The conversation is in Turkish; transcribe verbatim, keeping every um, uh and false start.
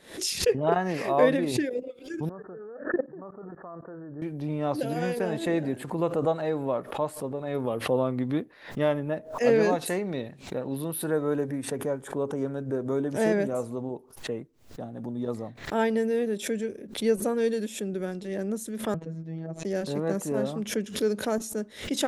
Yani Öyle bir abi, şey olabilir bu mi nasıl acaba? bu nasıl bir fantezi dü- dünyası? Düşünsene, Aynen şey diyor, ya. çikolatadan ev var, pastadan ev var falan gibi. Yani ne acaba, Evet. şey mi? Ya uzun süre böyle bir şeker çikolata yemedi de böyle bir şey mi Evet. yazdı bu şey? Yani bunu yazan. Aynen öyle. Çocuk yazan öyle düşündü bence. Yani nasıl bir fantezi dünyası gerçekten. Evet Sen ya. şimdi çocukların karşısına hiç